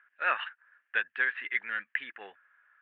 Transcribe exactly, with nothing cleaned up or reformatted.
Ugh, the dirty, ignorant people.